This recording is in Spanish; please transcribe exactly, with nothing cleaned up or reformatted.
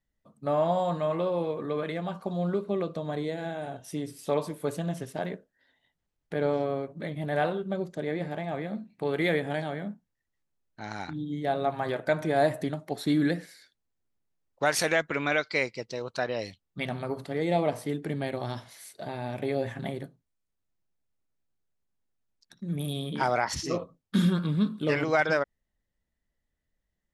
No, no lo, lo vería más como un lujo, lo tomaría si solo si fuese necesario. Pero en general me gustaría viajar en avión, podría viajar en avión Ajá. y a la mayor cantidad de destinos posibles. ¿Cuál sería el primero que, que te gustaría ir? Mira, me gustaría ir a Brasil primero, a, a Río de Janeiro. Mi, A Brasil. lo- ujú, ¿Qué los, lugar de Brasil?